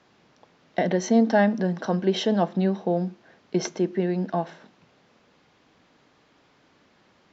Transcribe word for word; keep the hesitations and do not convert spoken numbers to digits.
at the same time the completion of new homes is tapering off